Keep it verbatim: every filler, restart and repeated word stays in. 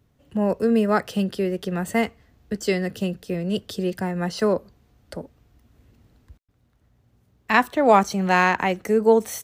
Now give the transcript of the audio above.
もう海は研究できません。宇宙の研究に切り替えましょう。と。After watching that, I googled